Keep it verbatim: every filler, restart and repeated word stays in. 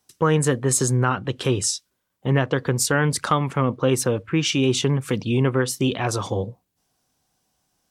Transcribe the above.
explains that this is not the case, and that their concerns come from a place of appreciation for the university as a whole.